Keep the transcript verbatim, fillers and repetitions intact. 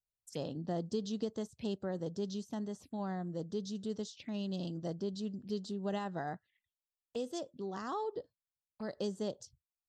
the did you get this paper, the did you send this form, the did you do this training, the did you did you whatever, is it loud or is it